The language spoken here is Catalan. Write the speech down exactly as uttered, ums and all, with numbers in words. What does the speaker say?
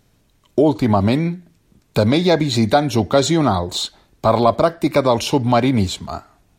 Últimament, també hi ha visitants ocasionals per la pràctica del submarinisme.